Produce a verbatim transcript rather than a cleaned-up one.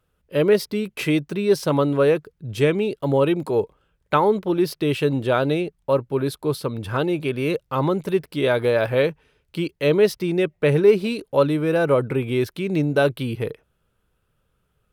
MST क्षेत्रीय समन्वयक Jamie Amorim को टाउन पुलिस स्टेशन जाने और पुलिस को समझाने के लिए आमंत्रित किया गया है कि एमएसटी ने पहले ही ओलिवेरा रोड्रीगेज़ की निंदा की है।